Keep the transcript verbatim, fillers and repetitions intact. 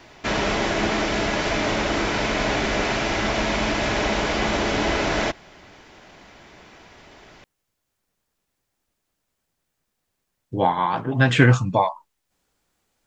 哇，那确实很棒。